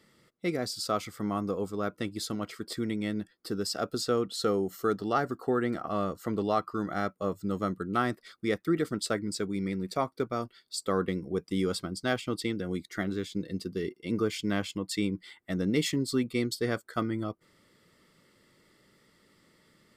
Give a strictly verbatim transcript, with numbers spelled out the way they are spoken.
Hey guys, it's Sasha from On The Overlap. Thank you so much for tuning in to this episode. So for the live recording uh, from the Locker Room app of November ninth, we had three different segments that we mainly talked about, starting with the U S men's national team. Then we transitioned into the English national team and the Nations League games they have coming up.